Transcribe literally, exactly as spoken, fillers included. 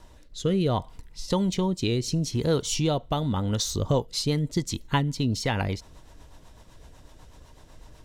所以哦，中秋节星期二需要帮忙的时候，先自己安静下来。